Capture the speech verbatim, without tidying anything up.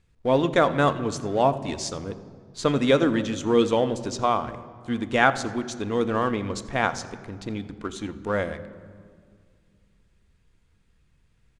While Lookout Mountain was the loftiest summit, some of the other ridges rose almost as high, through the gaps of which the Northern Army must pass if it continued the pursuit of Bragg.